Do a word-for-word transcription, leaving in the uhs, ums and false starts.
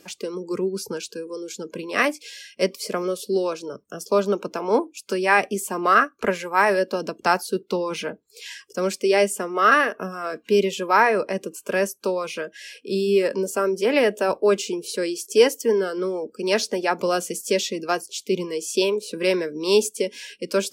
что ему грустно, что его нужно принять, это все равно сложно. А сложно потому, что я и сама проживаю эту адаптацию тоже. Потому что я и сама э, переживаю этот стресс тоже. И на самом деле это очень все естественно. Ну, конечно, я была со Стешей двадцать четыре на семь, все время вместе. И то, что